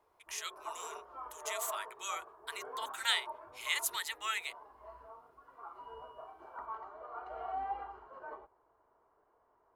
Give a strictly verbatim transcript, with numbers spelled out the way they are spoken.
शिक्षक म्हणून तुजें फाटबळ आनी तोखणाय हेच म्हाजें बळगें.